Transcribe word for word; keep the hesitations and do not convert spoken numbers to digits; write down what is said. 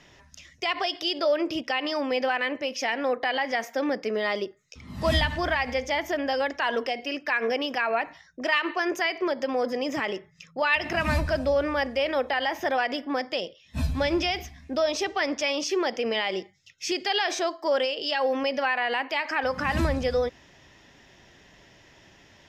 त्यापैकी दोन ठिकाणी उमेदवारांपेक्षा नोटाला जास्त मते मिळाली. कोल्हापूर राज्याच्या चंदगड तालुक्यातील कांगणी गावात ग्रामपंचायत मतमोजणी झाली. वार्ड क्रमांक दोन मध्ये नोटाला सर्वाधिक मते म्हणजेच दोनशे पंच्याऐंशी मते मिळाली. शीतल अशोक कोरे या उमेदवाराला त्या खालोखाल म्हणजे दोन